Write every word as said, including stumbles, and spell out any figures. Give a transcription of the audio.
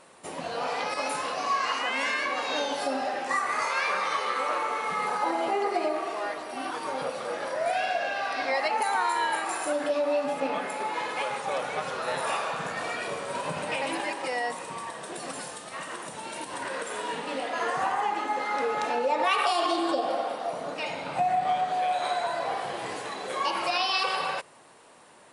Here they come. We're getting sick. Okay, good.